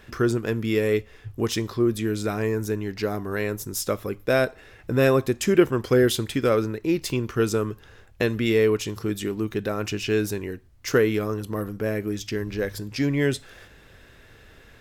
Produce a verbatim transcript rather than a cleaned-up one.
Prism N B A, which includes your Zions and your Ja Morants and stuff like that. And then I looked at two different players from two thousand eighteen Prism N B A, which includes your Luka Doncic's and your Trae Young's, Marvin Bagley's, Jaren Jackson Junior's.